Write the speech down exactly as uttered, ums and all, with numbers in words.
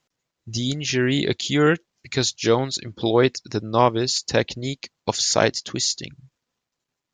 The injury occurred because Jones employed the novice technique of side twisting.